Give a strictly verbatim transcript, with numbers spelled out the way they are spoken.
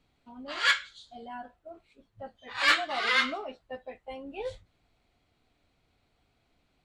അങ്ങനെ എല്ലാവർക്കും ഇഷ്ടപ്പെട്ടെന്ന് കരുതുന്നു. ഇഷ്ടപ്പെട്ടെങ്കിൽ